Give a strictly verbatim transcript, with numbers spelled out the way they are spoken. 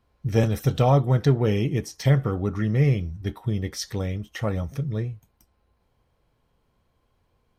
"Then if the dog went away, its temper would remain," the Queen exclaimed triumphantly.